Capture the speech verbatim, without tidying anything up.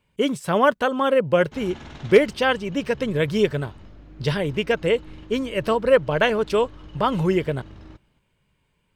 ᱤᱧ ᱥᱟᱶᱟᱨ ᱛᱟᱞᱢᱟ ᱨᱮ ᱵᱟᱹᱲᱛᱤ ᱵᱮᱰ ᱪᱟᱨᱡ ᱤᱫᱤ ᱠᱟᱛᱮᱧ ᱨᱟᱹᱜᱤ ᱟᱠᱟᱱᱟ, ᱡᱟᱦᱟᱸ ᱤᱫᱤ ᱠᱟᱛᱮ ᱤᱧ ᱮᱛᱚᱦᱚᱵ ᱨᱮ ᱵᱟᱰᱟᱭ ᱦᱚᱪᱚ ᱵᱟᱝ ᱦᱩᱭ ᱟᱠᱟᱱᱟ ᱾